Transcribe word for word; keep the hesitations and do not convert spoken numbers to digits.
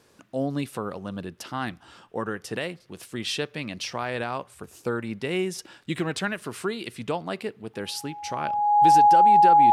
only for a limited time. Order it today with free shipping and try it out for thirty days. You can return it for free if you don't like it with their sleep trial. Visit w w w